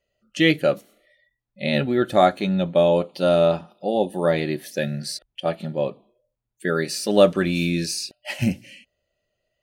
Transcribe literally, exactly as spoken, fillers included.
Jacob. And we were talking about uh, oh, a variety of things. Talking about various celebrities.